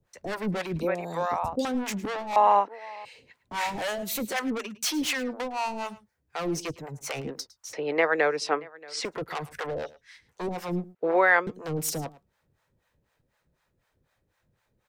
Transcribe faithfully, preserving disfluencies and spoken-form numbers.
Everybody bra, plunge bra, uh, fits everybody t-shirt bra. I always get them in sand, so you never notice them. Super comfortable. Love them. Wear them nonstop.